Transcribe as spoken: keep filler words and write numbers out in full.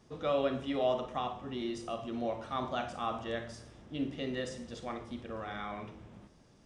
Go and view all the properties of your more complex objects. You can pin this if you just want to keep it around.